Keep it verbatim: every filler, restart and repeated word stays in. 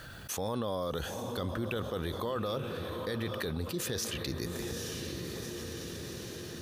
Phone اور computer پر record اور edit کرنے کی فیسلٹی دیتے ہیں۔